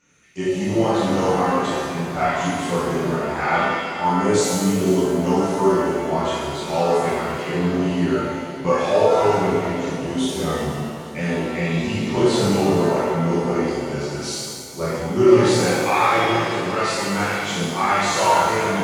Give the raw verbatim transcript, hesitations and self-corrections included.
If you want to know how much impact Chiefs Targeted Rep had on this, we will look no further than watching this Hall of Fame game of the year. But Hulk Hogan introduced him, and, and he puts him over like nobody's business. Like, literally said, I went to the wrestling match and I saw him